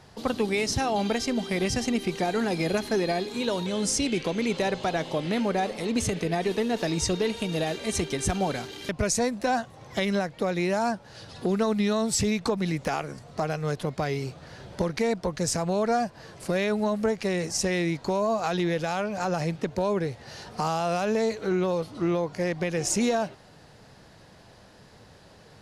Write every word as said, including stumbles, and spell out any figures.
Portuguesa, hombres y mujeres se significaron la Guerra Federal y la Unión Cívico-Militar para conmemorar el bicentenario del natalicio del general Ezequiel Zamora. Representa en la actualidad una unión cívico-militar para nuestro país. ¿Por qué? Porque Zamora fue un hombre que se dedicó a liberar a la gente pobre, a darle lo, lo que merecía.